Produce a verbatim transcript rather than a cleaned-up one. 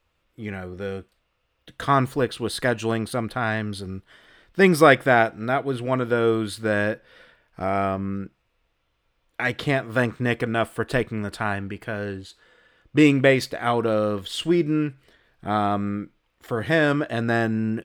you know, the conflicts with scheduling sometimes and things like that. And that was one of those that um, I can't thank Nick enough for taking the time, because being based out of Sweden, um, for him, and then